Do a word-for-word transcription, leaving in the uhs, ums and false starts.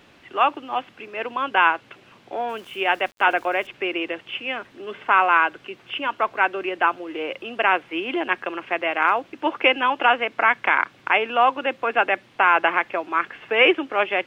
logo no nosso primeiro mandato, onde a deputada Gorete Pereira tinha nos falado que tinha a Procuradoria da Mulher em Brasília, na Câmara Federal, e por que não trazer para cá? Aí logo depois a deputada Raquel Marques fez um projeto